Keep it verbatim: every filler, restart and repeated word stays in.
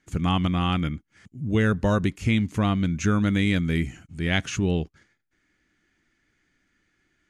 phenomenon and where Barbie came from in Germany and the, the actual